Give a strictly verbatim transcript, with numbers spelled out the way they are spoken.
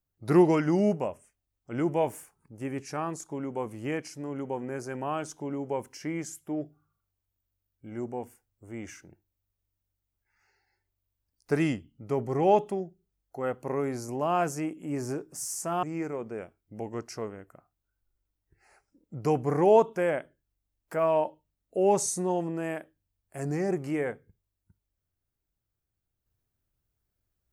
Drugo, ljubav. Ljubav djevičansku, ljubav vječnu, ljubav nezemaljsku, ljubav čistu, ljubav višnju. Tri, dobrotu koja proizlazi iz same prirode Boga čovjeka. Dobrote kao osnovne energije